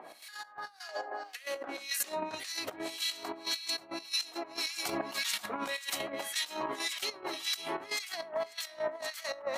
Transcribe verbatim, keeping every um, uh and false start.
तेरी जिंदगी मेरी जिंदगी है।